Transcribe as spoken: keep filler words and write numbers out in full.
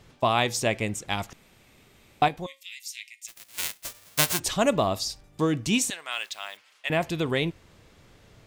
five seconds after. five point five seconds. That's a ton of buffs for a decent amount of time. And after the rain